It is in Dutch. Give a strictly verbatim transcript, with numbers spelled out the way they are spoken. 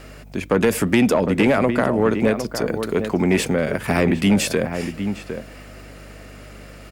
Dus Baudet verbindt al die dingen aan elkaar. We hoorden het net, het, het, het communisme, geheime diensten.